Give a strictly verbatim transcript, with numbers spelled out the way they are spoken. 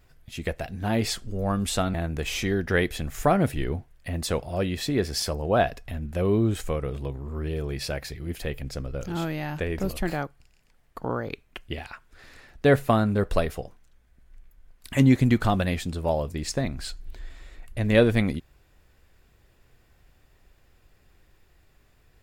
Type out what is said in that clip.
is you get that nice warm sun and the sheer drapes in front of you. And so all you see is a silhouette. And those photos look really sexy. We've taken some of those. Oh, yeah. They those look, turned out great. Yeah. They're fun. They're playful. And you can do combinations of all of these things. And the other thing that you